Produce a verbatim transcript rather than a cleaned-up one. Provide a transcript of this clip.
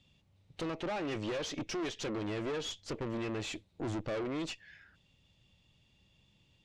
to naturalnie wiesz i czujesz, czego nie wiesz, co powinieneś uzupełnić.